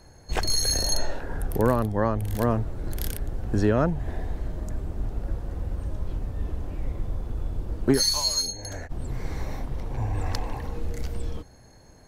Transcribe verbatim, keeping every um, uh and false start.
We're on, we're on, we're on. Is he on? We are on.